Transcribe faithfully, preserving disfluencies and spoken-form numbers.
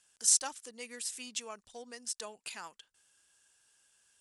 The stuff the niggers feed you on Pullmans don't count.